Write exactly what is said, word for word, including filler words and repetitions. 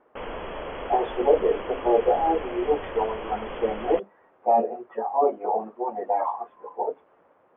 در صورت استفاده از ویروس به عنوان کرنل در انتهای عنوان درخواست خود